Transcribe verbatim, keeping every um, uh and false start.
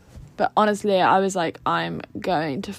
But honestly, I was like, I'm going to